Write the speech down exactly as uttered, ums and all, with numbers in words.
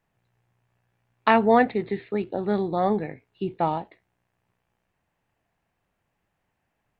I wanted to sleep a little longer, he thought.